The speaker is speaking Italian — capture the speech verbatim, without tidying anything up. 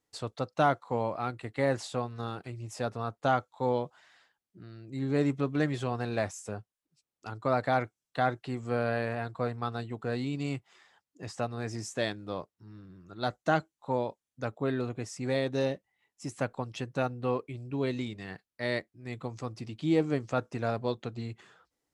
sotto attacco, anche Kherson ha iniziato un attacco. Mhmm, i veri problemi sono nell'est. Ancora Khar Kharkiv è ancora in mano agli ucraini e stanno resistendo. Mhmm, l'attacco, da quello che si vede, si sta concentrando in due linee: è nei confronti di Kiev, infatti l'aeroporto di